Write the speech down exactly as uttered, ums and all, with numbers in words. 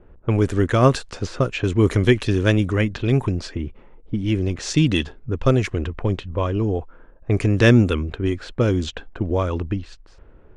and with regard to such as were convicted of any great delinquency, he even exceeded the punishment appointed by law, and condemned them to be exposed to wild beasts.